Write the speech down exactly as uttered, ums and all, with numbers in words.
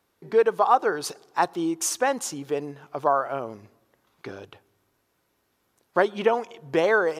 the good of others at the expense even of our own good. Right? You don't bear